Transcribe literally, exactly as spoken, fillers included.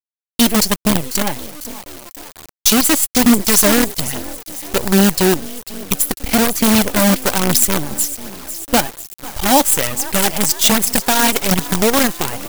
even to the point of death. Jesus didn't deserve death, but we do. It's the penalty we've earned for our sins. But Paul says God has justified and glorified